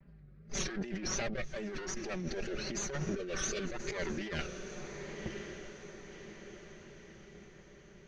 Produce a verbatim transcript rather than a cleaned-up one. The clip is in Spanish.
Se divisaba el resplandor rojizo de la selva que ardía.